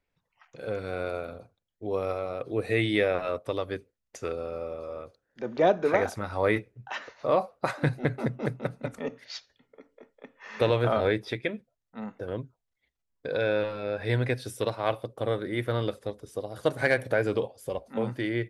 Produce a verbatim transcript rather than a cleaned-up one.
آه، و- وهي طلبت آه، ده بجد حاجة بقى. اسمها هواي. اه ماشي. طلبت اه. هواي تشيكن. مم. تمام. آه، هي ما كانتش الصراحة عارفة تقرر ايه، فانا اللي اخترت الصراحة، اخترت حاجة كنت عايز ادوقها الصراحة، مم. فقلت ايه